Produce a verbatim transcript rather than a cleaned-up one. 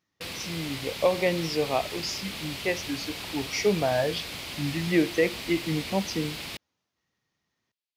L'active organisera aussi une caisse de secours chômage, une bibliothèque et une cantine.